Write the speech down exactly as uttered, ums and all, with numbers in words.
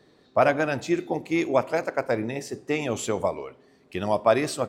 para garantir com que o atleta catarinense tenha o seu valor, que não apareçam